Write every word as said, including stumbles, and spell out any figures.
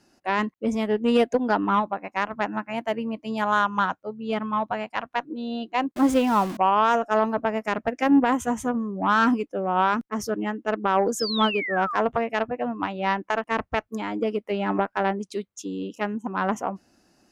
kan. Biasanya tuh dia tuh nggak mau pakai karpet, makanya tadi meetingnya lama tuh biar mau pakai karpet nih kan. Masih ngompol, kalau nggak pakai karpet kan basah semua gitu loh, kasurnya ntar bau semua gitu loh. Kalau pakai karpet kan lumayan, ntar karpetnya aja gitu yang bakalan dicuci kan sama alas ompol.